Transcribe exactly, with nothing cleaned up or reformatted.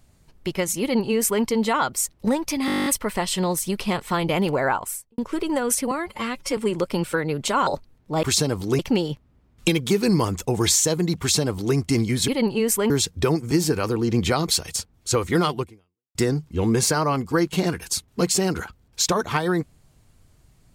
Because you didn't use LinkedIn Jobs. LinkedIn has professionals you can't find anywhere else, including those who aren't actively looking for a new job, like percent of like me. In a given month, over seventy percent of LinkedIn users you didn't use LinkedIn don't visit other leading job sites. So if you're not looking on LinkedIn, you'll miss out on great candidates like Sandra. Start hiring.